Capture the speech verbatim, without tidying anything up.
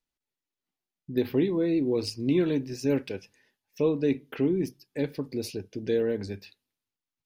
The freeway was nearly deserted, though they cruised effortlessly to their exit.